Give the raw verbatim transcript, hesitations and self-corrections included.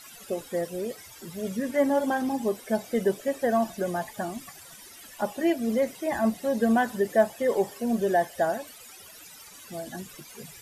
préféré, vous buvez normalement votre café de préférence le matin. Après, vous laissez un peu de masse de café au fond de la tasse. Ouais, un petit peu.